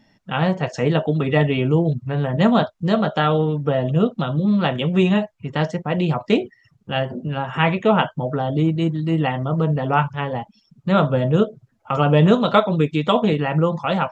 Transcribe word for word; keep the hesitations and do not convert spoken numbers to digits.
Đó, thạc sĩ là cũng bị ra rìa luôn, nên là nếu mà nếu mà tao về nước mà muốn làm giảng viên á thì tao sẽ phải đi học tiếp, là là hai cái kế hoạch, một là đi đi đi làm ở bên Đài Loan, hai là nếu mà về nước, hoặc là về nước mà có công việc gì tốt thì làm luôn khỏi học.